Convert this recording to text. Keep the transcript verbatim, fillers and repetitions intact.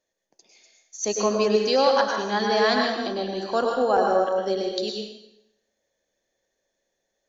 Se convirtió a final de año en el mejor jugador del equipo.